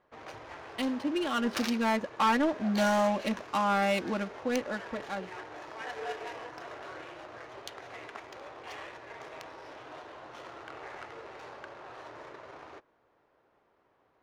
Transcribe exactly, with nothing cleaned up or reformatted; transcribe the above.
And to be honest with you guys, I don't know if I would have quit or quit as...